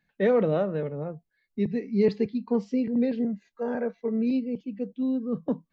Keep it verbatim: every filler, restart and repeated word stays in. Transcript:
É verdade, é verdade. E, de- e este aqui consigo mesmo focar a formiga e fica tudo.